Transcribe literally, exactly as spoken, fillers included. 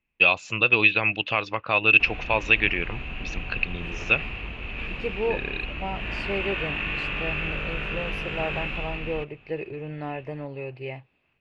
E, aslında ve o yüzden bu tarz vakaları çok fazla görüyorum bizim kliniğimizde. Peki bu E, sana şey dedim işte hani influencerlardan falan gördükleri ürünlerden oluyor diye.